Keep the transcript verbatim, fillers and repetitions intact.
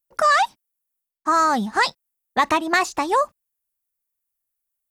かい？はいはい、わかりましたよ。